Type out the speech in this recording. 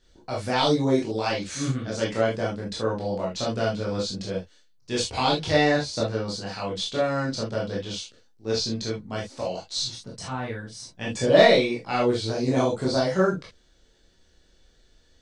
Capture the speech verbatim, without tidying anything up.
evaluate life mm-hmm. as I drive down Ventura Boulevard. Sometimes I listen to this podcast. Sometimes I listen to Howard Stern. Sometimes I just listen to my thoughts. Just the tires. And today I was, uh, you know, because I heard